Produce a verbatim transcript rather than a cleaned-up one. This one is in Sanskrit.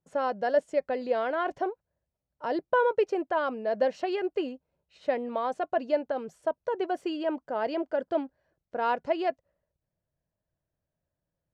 सा दलस्य कल्याणार्थम् अल्पमपि चिन्तां न दर्शयन्ती षण्मासपर्यन्तं सप्तदिवसीयं कार्यं कर्तुं प्रार्थयत्।